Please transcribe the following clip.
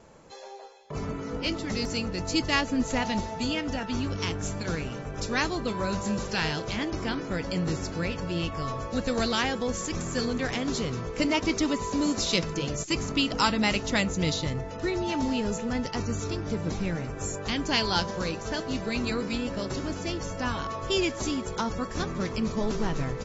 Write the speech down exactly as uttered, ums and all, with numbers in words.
Introducing the two thousand seven B M W X three. Travel the roads in style and comfort in this great vehicle with a reliable six-cylinder engine connected to a smooth shifting six-speed automatic transmission. Premium wheels lend a distinctive appearance. Anti-lock brakes help you bring your vehicle to a safe stop. Heated seats offer comfort in cold weather.